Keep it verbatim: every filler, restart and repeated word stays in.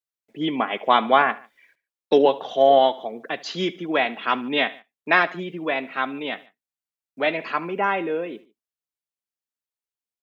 พี่หมายความว่าตัวคอของอาชีพที่แวนทำเนี่ยหน้าที่ที่แวนทำเนี่ยแวนยังทำไม่ได้เลย